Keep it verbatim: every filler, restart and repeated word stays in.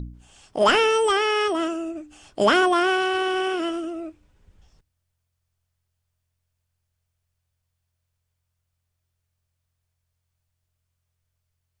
La la la, la la.